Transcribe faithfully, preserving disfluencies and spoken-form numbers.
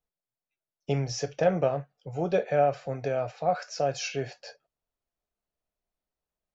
Im September wurde er von der Fachzeitschrift